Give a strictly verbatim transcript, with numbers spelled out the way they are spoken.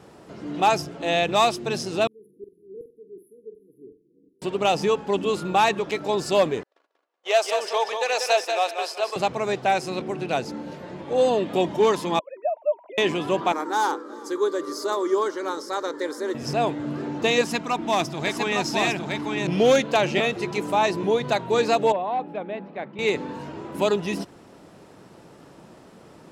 Mas é, nós precisamos o do Brasil produz mais do que consome. E esse é um jogo interessante, nós precisamos aproveitar essas oportunidades. Um concurso, uma Queijos do Paraná, segunda edição, e hoje lançada a terceira edição, tem esse propósito, reconhecer, esse propósito, reconhecer muita gente que faz muita coisa boa. Obviamente que aqui foram distintos.